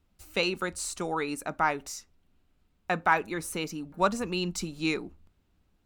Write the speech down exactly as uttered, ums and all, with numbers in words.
favourite stories about about your city? What does it mean to you?